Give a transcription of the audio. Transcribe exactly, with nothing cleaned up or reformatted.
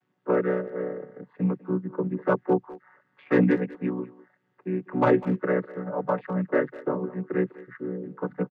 para, acima de tudo, e como disse há pouco, defender aquilo que, que mais interessa ao baixo alentejo, que são os interesses e